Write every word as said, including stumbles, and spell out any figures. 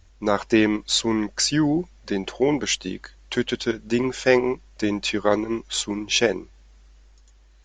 Nachdem Sun Xiu den Thron bestieg, tötete Ding Feng den Tyrannen Sun Chen.